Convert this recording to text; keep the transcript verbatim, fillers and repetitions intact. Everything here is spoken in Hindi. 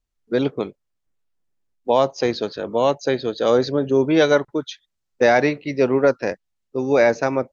बिल्कुल। बहुत सही सोचा, बहुत सही सोचा। और इसमें जो भी अगर कुछ तैयारी की जरूरत है तो वो ऐसा मत